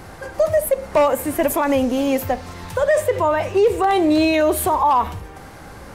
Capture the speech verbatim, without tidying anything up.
Todo esse povo, Cícero flamenguista, todo esse povo, é Ivanilson, ó.